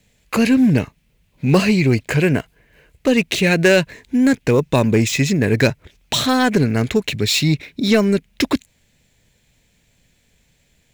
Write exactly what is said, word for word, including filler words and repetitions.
ꯀꯔꯝꯅ ꯃꯍꯩꯔꯣꯏ ꯈꯔꯅ ꯄꯔꯤꯈ꯭ꯌꯥꯗ ꯅꯠꯇꯕ ꯄꯥꯝꯕꯩ ꯁꯤꯖꯤꯟꯅꯔꯒ ꯐꯥꯗꯅ ꯅꯥꯟꯊꯣꯛꯈꯤꯕꯁꯤ ꯌꯥꯝꯅ ꯇꯨꯀꯠ